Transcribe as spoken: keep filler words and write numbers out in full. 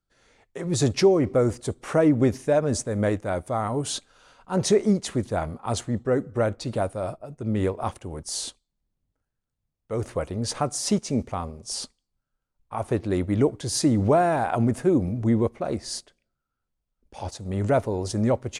It was a joy both to pray with them as they made their vows and to eat with them as we broke bread together at the meal afterwards. Both weddings had seating plans. Avidly we looked to see where and with whom we were placed. Part of me revels in the opportunity